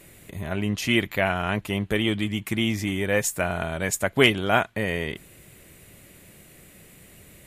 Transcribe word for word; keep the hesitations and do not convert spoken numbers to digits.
all'incirca anche in periodi di crisi resta, resta quella. Eh,